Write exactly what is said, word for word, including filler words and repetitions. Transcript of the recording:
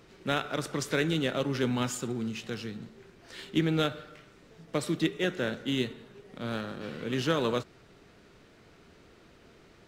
на распространение оружия массового уничтожения. Именно, по сути, это и э, лежало в основе